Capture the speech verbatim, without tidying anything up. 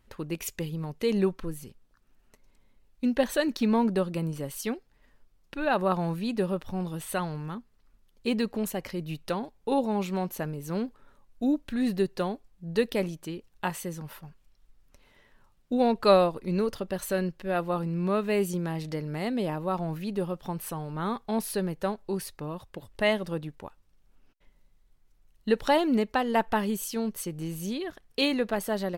ou d'expérimenter l'opposé. Une personne qui manque d'organisation peut avoir envie de reprendre ça en main et de consacrer du temps au rangement de sa maison ou plus de temps de qualité à ses enfants. Ou encore, une autre personne peut avoir une mauvaise image d'elle-même et avoir envie de reprendre ça en main en se mettant au sport pour perdre du poids. Le problème n'est pas l'apparition de ces désirs et le passage à